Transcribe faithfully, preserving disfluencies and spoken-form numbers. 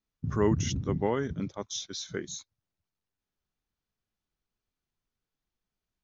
approached the boy and touched his face.